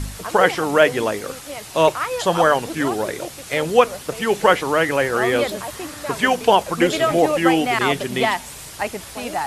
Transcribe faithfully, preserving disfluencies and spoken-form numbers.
pressure regulator up somewhere on the fuel rail. And what the fuel pressure regulator is, the fuel pump produces more fuel than the engine needs. Yes, I could see that.